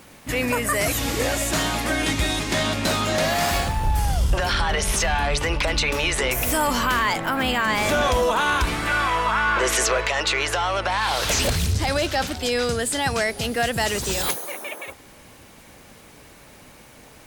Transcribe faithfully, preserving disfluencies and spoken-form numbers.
Free music. The hottest stars in country music. So hot. Oh my God. So hot. This is what country's all about. I wake up with you, listen at work, and go to bed with you.